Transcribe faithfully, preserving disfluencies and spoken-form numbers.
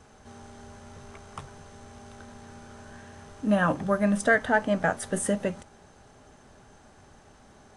Now we're going to start talking about specific